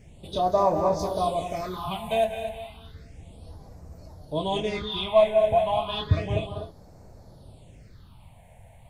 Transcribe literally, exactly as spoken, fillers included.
चौदह वर्ष का वकाल खंड उन्होंने केवल वनों में भ्रमण